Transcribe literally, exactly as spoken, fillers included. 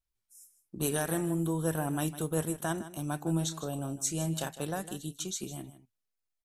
Bigarren Mundu Gerra amaitu berritan emakumezkoen ontzien txapelak iritsi ziren.